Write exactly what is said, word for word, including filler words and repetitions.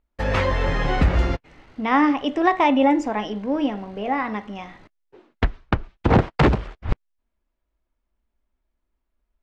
Nah, itulah keadilan seorang ibu yang membela anaknya.